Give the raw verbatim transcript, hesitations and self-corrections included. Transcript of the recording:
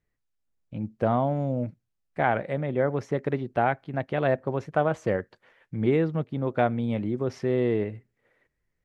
Então, cara, é melhor você acreditar que naquela época você estava certo. Mesmo que no caminho ali você